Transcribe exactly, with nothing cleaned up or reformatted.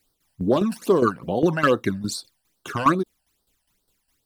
One-third of all Americans currently